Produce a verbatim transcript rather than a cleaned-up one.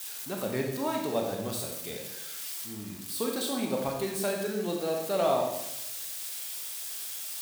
なんかレッドアイとかってありましたっけ、うん、そういった商品がパッケージされてるのだったら